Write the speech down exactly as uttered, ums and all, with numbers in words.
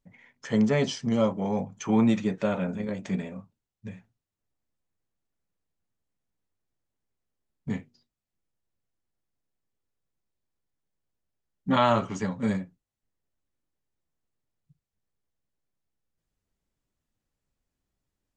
굉장히 중요하고 좋은 일이겠다라는 생각이 드네요. 네, 네. 아, 그러세요. 네,